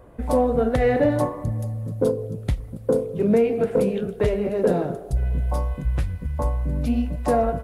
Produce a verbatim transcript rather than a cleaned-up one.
For the letter, you made me feel better. Deep down.